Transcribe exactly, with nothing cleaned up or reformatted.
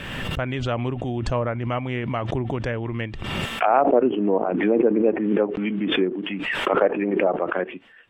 pane zvamuri kutaura nemamwe makurukota ehurumende? Ah, pari zvino handina chandingati ndinga kuvimbisa yekuti pakati ngetapakati.